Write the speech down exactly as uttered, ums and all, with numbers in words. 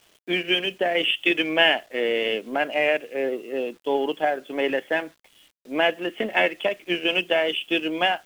üzünü dəyişdirmə, e, mən əgər e, e, doğru tərcümə eləsəm, məclisin erkək üzünü dəyişdirmə